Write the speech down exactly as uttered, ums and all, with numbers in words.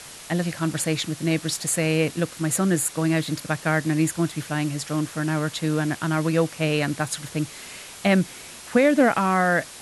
a little conversation with the neighbours to say, look, my son is going out into the back garden and he's going to be flying his drone for an hour or two, and, and are we okay, and that sort of thing. Um, where there are